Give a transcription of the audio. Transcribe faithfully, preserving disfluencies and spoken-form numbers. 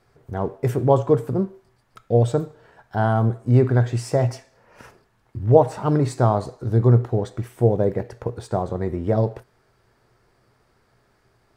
Now, if it was good for them, awesome. Um, you can actually set what, how many stars they're going to post before they get to put the stars on either Yelp